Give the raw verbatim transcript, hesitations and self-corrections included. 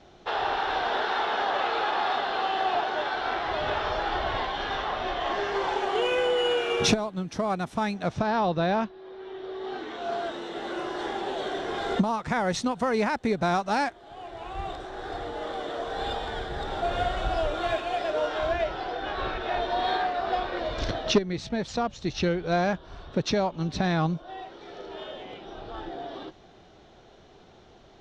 Cheltenham trying to feint a foul there. Mark Harris not very happy about that. Jimmy Smith substitute there for Cheltenham Town.